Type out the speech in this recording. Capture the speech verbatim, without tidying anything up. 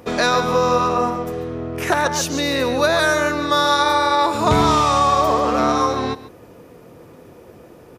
Ever catch me wearing my